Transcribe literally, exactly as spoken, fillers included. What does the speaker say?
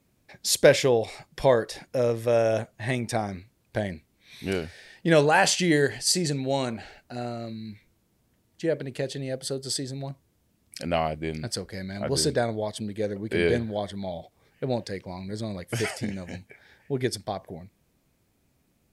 special part of uh, Hang Time, Payne. Yeah. You know, last year, season one, um, did you happen to catch any episodes of season one? No, I didn't. That's okay, man. I we'll didn't. sit down and watch them together. We can yeah. binge watch them all. It won't take long. There's only like fifteen of them. We'll get some popcorn.